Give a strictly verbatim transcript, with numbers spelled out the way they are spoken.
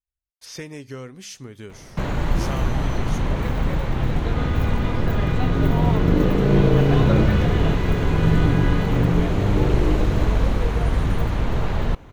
Seni görmüş müdür?